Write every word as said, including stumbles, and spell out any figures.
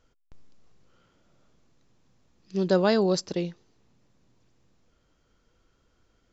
ну давай острый